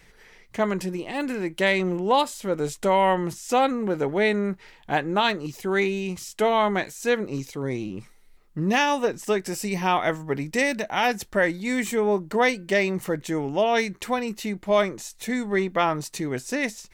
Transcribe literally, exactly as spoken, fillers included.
Coming to the end of the game, loss for the Storm, Sun with a win at ninety-three, Storm at seventy-three. Now let's look to see how everybody did. As per usual, great game for Jewell Loyd, twenty-two points, two rebounds, two assists.